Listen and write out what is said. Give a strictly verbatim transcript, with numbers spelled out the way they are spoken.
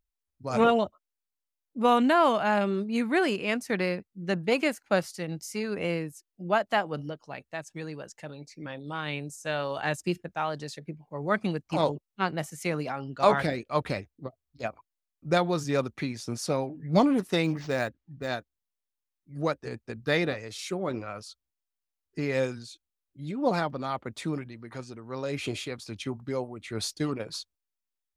Well, well, no, um, you really answered it. The biggest question too is what that would look like. That's really what's coming to my mind. So as speech pathologists or people who are working with Oh, people, not necessarily on guard. okay, okay. Right. Yeah. That was the other piece. And so one of the things that that what the, the data is showing us is you will have an opportunity because of the relationships that you'll build with your students